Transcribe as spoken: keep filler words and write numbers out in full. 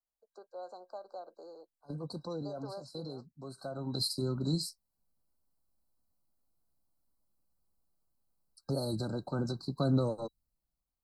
Tú te vas a encargar de, Algo que de tu podríamos hacer es vestido. buscar un vestido gris. Eh, yo recuerdo que cuando